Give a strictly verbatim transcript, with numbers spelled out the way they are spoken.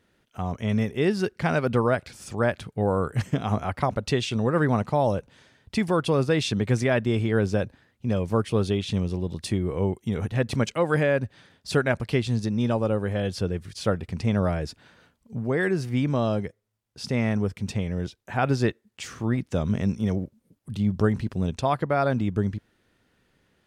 Um, and it is kind of a direct threat or a competition, or whatever you want to call it, to virtualization, because the idea here is that, you know, virtualization was a little too, you know, it had too much overhead. Certain applications didn't need all that overhead, so they've started to containerize. Where does V MUG stand with containers? How does it treat them? And, you know, do you bring people in to talk about them? Do you bring people?